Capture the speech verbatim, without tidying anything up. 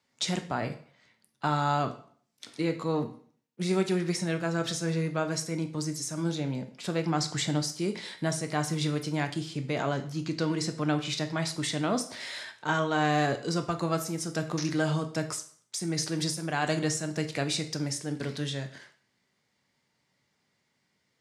čerpaj. A jako v životě už bych se nedokázala představit, že bych byla ve stejné pozici. Samozřejmě, člověk má zkušenosti, naseká si v životě nějaké chyby, ale díky tomu, když se ponaučíš, tak máš zkušenost. Ale zopakovat si něco takového, tak si myslím, že jsem ráda, kde jsem teďka. Víš, jak to myslím, protože